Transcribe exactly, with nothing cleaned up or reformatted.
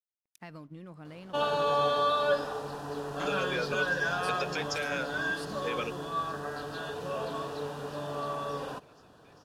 Hij woont nu nog alleen op...